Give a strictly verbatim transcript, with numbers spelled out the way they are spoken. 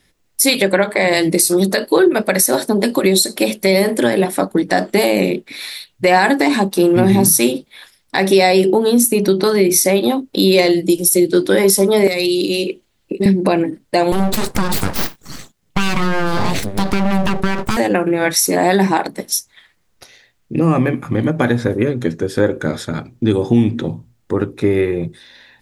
Sí, yo creo que el diseño está cool. Me parece bastante curioso que esté dentro de la Facultad de, de Artes. Aquí no es Ujú. así. Aquí hay un instituto de diseño y el di- instituto de diseño de ahí, eh, bueno, da muchas cosas, pero es totalmente parte de la Universidad de las Artes. No, a mí, a mí me parece bien que esté cerca, o sea, digo junto, porque